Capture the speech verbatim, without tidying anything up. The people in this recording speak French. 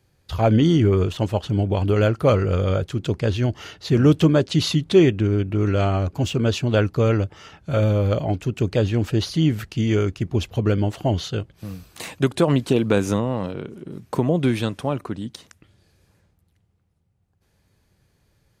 Entre amis, euh, sans forcément boire de l'alcool euh, à toute occasion. C'est l'automaticité de, de la consommation d'alcool euh, en toute occasion festive qui, euh, qui pose problème en France. Mmh. Docteur Michael Bazin, euh, comment devient-on alcoolique ?